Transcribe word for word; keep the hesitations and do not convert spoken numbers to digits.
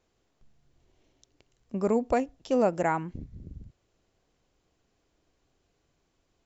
группа килограмм